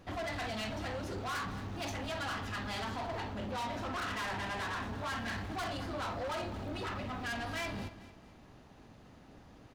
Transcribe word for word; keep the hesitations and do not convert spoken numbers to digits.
ควรจะทำยังไงเพราะฉันรู้สึกว่าเนี่ยฉันเรียกมาหลายครั้งแล้วแล้วเขาก็แบบเหมือนยอมให้เขาด่าด่าด่าด่าด่าทุกวันน่ะทุกวันนี้คือแบบโอ๊ยไม่อยากไปทำงานแล้วแม่